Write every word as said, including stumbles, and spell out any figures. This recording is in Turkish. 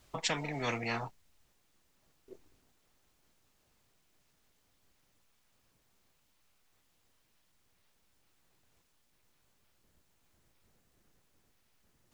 yapacağım bilmiyorum ya.